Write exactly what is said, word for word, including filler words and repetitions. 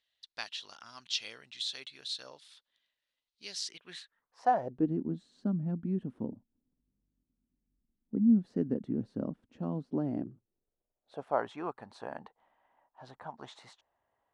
bachelor armchair, and you say to yourself, yes, it was sad, but it was somehow beautiful. When you have said that to yourself, Charles Lamb, so far as you are concerned, has accomplished his